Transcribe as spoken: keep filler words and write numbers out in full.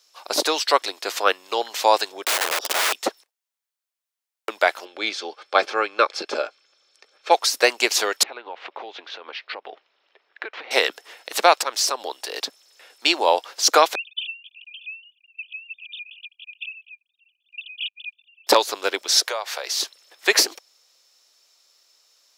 are still struggling to find non-Farthingwood animals to eat. Back on Weasel by throwing nuts at her. Fox then gives her a telling off for causing so much trouble. Good for him. It's about time someone did. Meanwhile, Scarface tells them that it was Scarface. Vixen